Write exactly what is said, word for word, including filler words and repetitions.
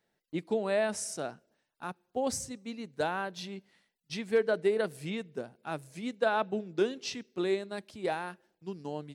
e com essa a possibilidade de verdadeira vida, a vida abundante e plena que há no nome